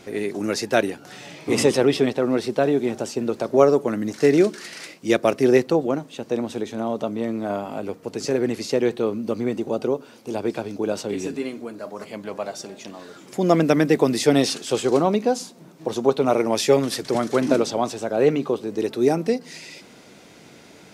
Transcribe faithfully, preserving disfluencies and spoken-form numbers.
eh, universitaria. Es el Servicio de Bienestar Universitario quien está haciendo este acuerdo con el Ministerio y a partir de esto, bueno, ya tenemos seleccionado también a, a los potenciales beneficiarios de este dos mil veinticuatro de las becas vinculadas a vivienda. ¿Qué se tiene en cuenta, por ejemplo, para seleccionarlos? Fundamentalmente condiciones socioeconómicas, por supuesto en la renovación se toma en cuenta los avances académicos de, del estudiante.